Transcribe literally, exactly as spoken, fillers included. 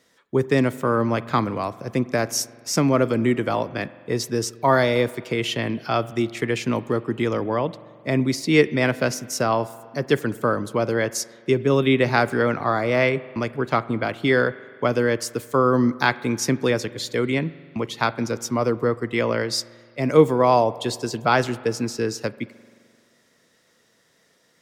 within a firm like Commonwealth. I think that's somewhat of a new development, is this R I A-ification of the traditional broker-dealer world. And we see it manifest itself at different firms, whether it's the ability to have your own R I A, like we're talking about here, whether it's the firm acting simply as a custodian, which happens at some other broker-dealers, and overall, just as advisors' businesses have become